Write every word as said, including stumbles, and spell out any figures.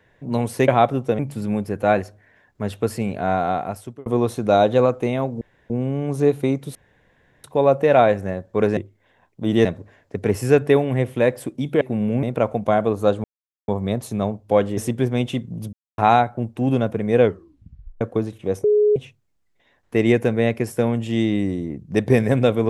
Não sei rápido também, muitos, muitos detalhes, mas, tipo assim, a, a super velocidade, ela tem alguns efeitos colaterais, né? Por exemplo, por exemplo, você precisa ter um reflexo hiper comum para acompanhar a velocidade de movimento, senão pode simplesmente desbarrar com tudo na primeira coisa que tivesse na frente. Teria também a questão de, dependendo da velocidade,